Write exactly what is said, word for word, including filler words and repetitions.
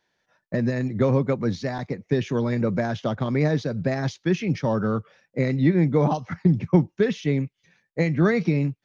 And then go hook up with Zach at fish orlando bass dot com. He has a bass fishing charter, and you can go out and go fishing and drinking